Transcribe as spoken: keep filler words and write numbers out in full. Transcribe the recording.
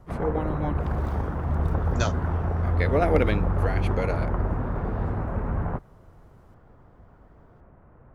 for one-on-one? No. Okay, well that would have been fresh, but uh,